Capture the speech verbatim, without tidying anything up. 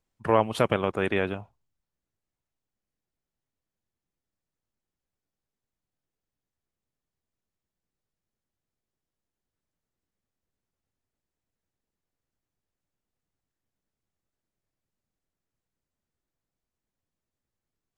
Roba mucha pelota, diría yo.